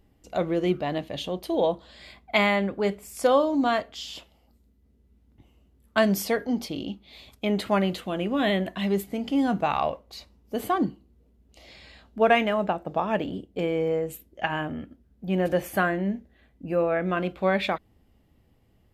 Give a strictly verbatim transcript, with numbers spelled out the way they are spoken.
a really beneficial tool. And with so much uncertainty in twenty twenty-one, I was thinking about the sun. What I know about the body is, um, you know, the sun, your Manipura chakra,